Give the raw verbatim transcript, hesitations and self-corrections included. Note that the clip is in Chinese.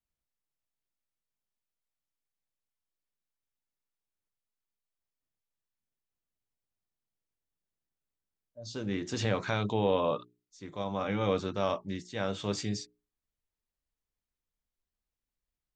但是你之前有看过极光吗？因为我知道你既然说新